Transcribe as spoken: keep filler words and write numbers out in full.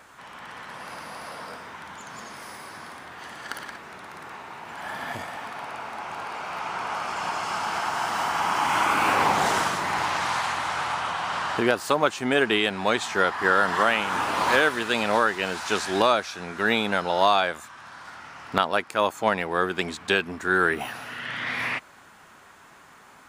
We've got so much humidity and moisture up here and rain. Everything in Oregon is just lush and green and alive. Not like California where everything's dead and dreary.